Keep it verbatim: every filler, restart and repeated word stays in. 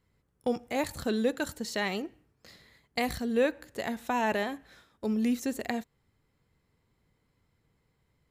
Om echt gelukkig te zijn en geluk te ervaren, om liefde te ervaren.